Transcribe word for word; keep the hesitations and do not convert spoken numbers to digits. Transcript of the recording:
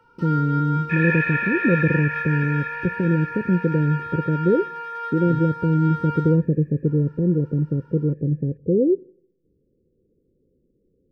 Dan mulai dapatkan beberapa pesan WhatsApp yang sudah tergabung lima delapan satu dua satu satu delapan delapan satu delapan satu.